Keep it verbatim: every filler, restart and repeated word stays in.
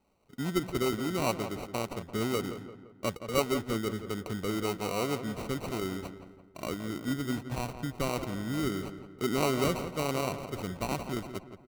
Even today, we have the responsibility of everything that has been conveyed over all of these centuries, uh, even these past two thousand years. It now rests on us as ambassadors